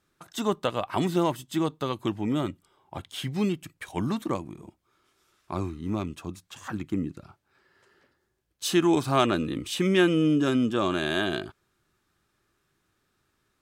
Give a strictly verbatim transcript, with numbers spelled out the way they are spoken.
딱 찍었다가 아무 생각 없이 찍었다가 그걸 보면 아, 기분이 좀 별로더라고요. 아유, 이 마음 저도 잘 느낍니다. 칠오사일 님, 십몇 년 전에